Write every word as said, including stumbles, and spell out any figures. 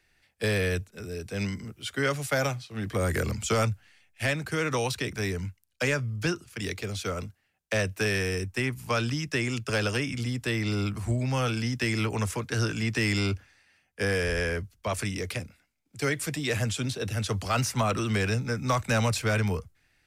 Øh, den skøre forfatter, som vi plejer at kalde ham, Søren, han kørte et overskæg derhjemme. Og jeg ved, fordi jeg kender Søren, at øh, det var lige del drilleri, lige del humor, lige del underfundighed, lige del øh, bare fordi jeg kan. Det var ikke fordi, at han synes, at han så brandsmart ud med det. Nok nærmere tværtimod.